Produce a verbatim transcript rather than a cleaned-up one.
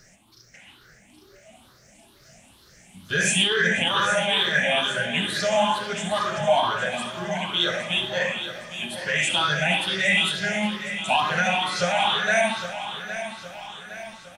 This year, the California has a new song to its repertoire that has proven to be a big hit. It's based on the nineteen eighties tune, Talking About the Sun.